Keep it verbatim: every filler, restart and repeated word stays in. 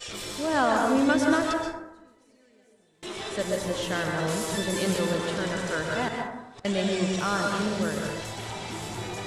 Well, we must not, said Missus Charmant with an indolent turn of her head, and they moved on inward.